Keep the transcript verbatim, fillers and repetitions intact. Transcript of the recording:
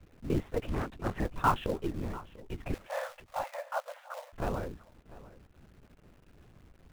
This account of her partial illness is confirmed by her other schoolfellows.